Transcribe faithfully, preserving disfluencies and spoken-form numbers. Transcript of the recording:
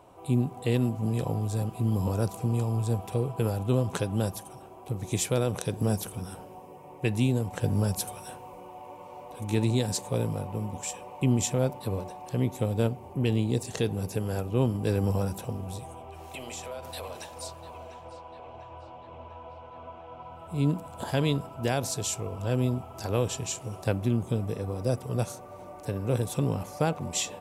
این علم رو می آموزم، این مهارت رو می آموزم تا به مردمم خدمت کنم، تا به کشورم خدمت کنم، به دینم خدمت کنم، تا گریه از کار مردم بکشم. این می شود عبادت. همین که آدم به نیت خدمت مردم بره مهارت آموزی کنه، این می شود عبادت. این همین درسش رو، همین تلاشش رو تبدیل میکنه به عبادت. اون وقت در این راه انسان موفق میشه.